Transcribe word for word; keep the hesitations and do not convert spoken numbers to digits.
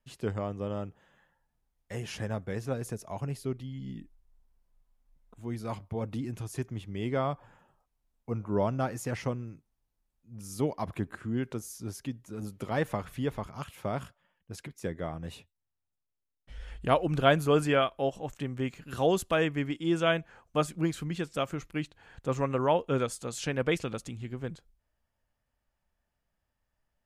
Geschichte hören, sondern ey, Shayna Baszler ist jetzt auch nicht so die, wo ich sage, boah, die interessiert mich mega. Und Ronda ist ja schon so abgekühlt, dass es gibt also dreifach, vierfach, achtfach, das gibt's ja gar nicht. Ja, obendrein soll sie ja auch auf dem Weg raus bei W W E sein, was übrigens für mich jetzt dafür spricht, dass Ronda Rousey, äh, dass, dass Shayna Baszler das Ding hier gewinnt.